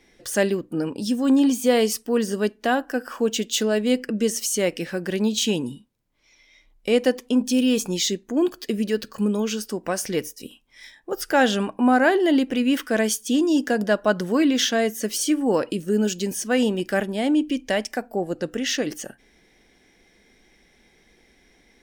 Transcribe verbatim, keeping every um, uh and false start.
абсолютным, его нельзя использовать так, как хочет человек, без всяких ограничений. Этот интереснейший пункт ведет к множеству последствий. Вот скажем, моральна ли прививка растений, когда подвой лишается всего и вынужден своими корнями питать какого-то пришельца?